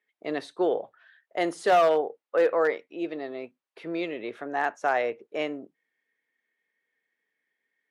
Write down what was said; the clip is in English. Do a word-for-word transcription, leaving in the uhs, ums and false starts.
in a school. And so, or even in a community from that side. And